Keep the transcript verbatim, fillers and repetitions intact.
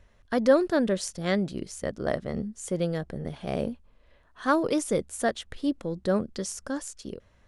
"I don't understand you," said Levin, sitting up in the hay. "How is it such people don't disgust you?"